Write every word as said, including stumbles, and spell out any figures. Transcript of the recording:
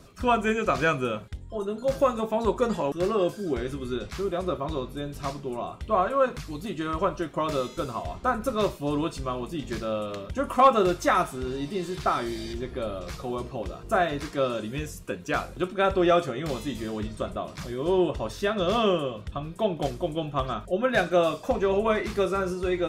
突然之间就长这样子了。我能够换个防守更好的何乐而不为，是不是？就是两者防守之间差不多啦，对啊，因为我自己觉得换 Jae Crowder 更好啊，但这个符合逻辑吗？我自己觉得 Jae Crowder 的价值一定是大于这个 Caldwell Pope 的，在这个里面是等价的，我就不跟他多要求，因为我自己觉得我已经赚到了。哎呦，好香啊！胖公公公公胖啊！我们两个控球后卫，一个三十四岁，一个